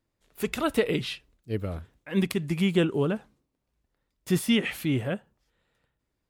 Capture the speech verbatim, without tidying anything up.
فكرته إيش؟ إيه بقى؟ عندك الدقيقة الأولى تسيح فيها